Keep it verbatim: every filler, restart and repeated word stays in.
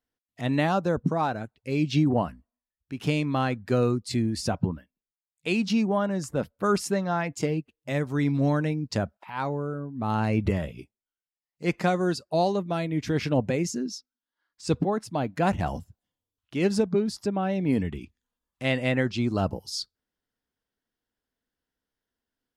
And now their product, A G one, became my go-to supplement. A G one is the first thing I take every morning to power my day. It covers all of my nutritional bases, supports my gut health, gives a boost to my immunity and energy levels.